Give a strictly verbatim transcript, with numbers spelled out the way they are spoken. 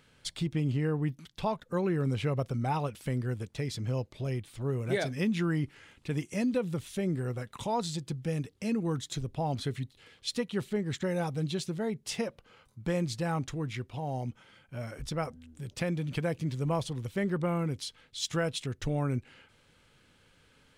Keeping here, we talked earlier in the show about the mallet finger that Taysom Hill played through, and that's yeah. an injury to the end of the finger that causes it to bend inwards to the palm. So if you stick your finger straight out, then just the very tip bends down towards your palm. Uh, it's about the tendon connecting to the muscle to the finger bone. It's stretched or torn, and